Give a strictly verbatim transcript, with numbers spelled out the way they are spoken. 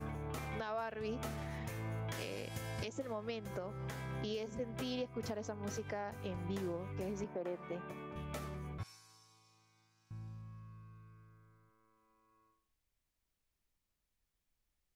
una Barbie, eh, es el momento y es sentir y escuchar esa música en vivo, que es diferente.